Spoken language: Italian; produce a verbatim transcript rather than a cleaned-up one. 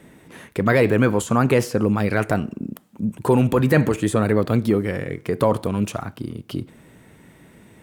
che magari per me possono anche esserlo, ma in realtà con un po' di tempo ci sono arrivato anch'io che, che torto non c'ha chi, chi,